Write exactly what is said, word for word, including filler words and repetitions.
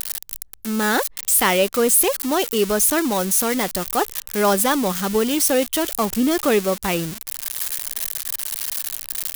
মা, ছাৰে কৈছে মই এইবছৰ মঞ্চৰ নাটকত ৰজা মহাবলীৰ চৰিত্ৰত অভিনয় কৰিব পাৰিম।